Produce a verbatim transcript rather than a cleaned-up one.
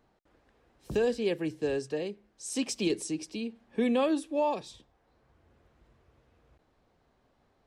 thirty every Thursday, sixty at sixty, who knows what?